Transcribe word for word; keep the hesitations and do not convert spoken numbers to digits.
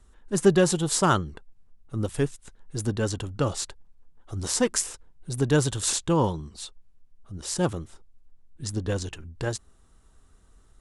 is the desert of sand, and the fifth is the desert of dust, and the sixth is the desert of stones, and the seventh is the desert of des